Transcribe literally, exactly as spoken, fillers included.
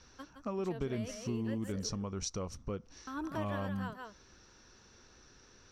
a little bit in food and some other stuff, but um,